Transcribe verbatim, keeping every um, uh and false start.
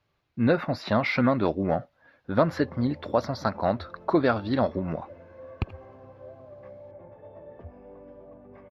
neuf ancien Chemin de Rouen, vingt-sept mille trois cent cinquante Cauverville-en-Roumois